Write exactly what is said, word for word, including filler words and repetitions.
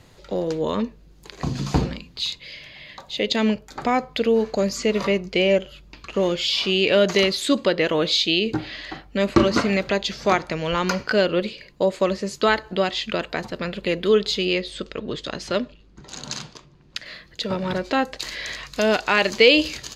ouă. Pun aici. Și aici am patru conserve de roșii, de supă de roșii. Noi o folosim, ne place foarte mult la mâncăruri. O folosesc doar, doar și doar pe asta, pentru că e dulce, e super gustoasă. Ce v-am arătat. Ardei.